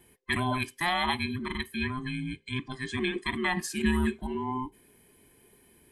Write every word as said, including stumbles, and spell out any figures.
Pero está a que me refiero de eh, posesión infernal, sino de un